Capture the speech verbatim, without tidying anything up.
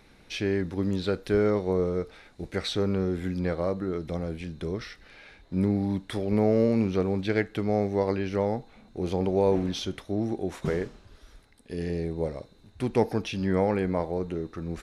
chez Brumisateur euh, aux personnes vulnérables dans la ville d'Auch. Nous tournons, nous allons directement voir les gens aux endroits où ils se trouvent, aux frais. Et voilà, tout en continuant les maraudes que nous faisons.